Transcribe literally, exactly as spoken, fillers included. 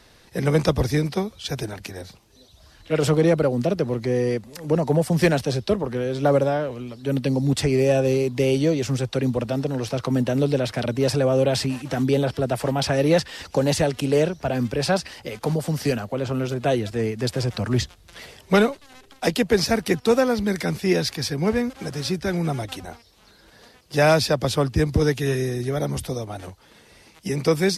el noventa por ciento se hace en alquiler. Claro, eso quería preguntarte, porque, bueno, ¿cómo funciona este sector? Porque es la verdad, yo no tengo mucha idea de, de ello y es un sector importante, nos lo estás comentando, el de las carretillas elevadoras y, y también las plataformas aéreas con ese alquiler para empresas. Eh, ¿Cómo funciona? ¿Cuáles son los detalles de, de este sector, Luis? Bueno, hay que pensar que todas las mercancías que se mueven necesitan una máquina. Ya se ha pasado el tiempo de que lleváramos todo a mano. Y entonces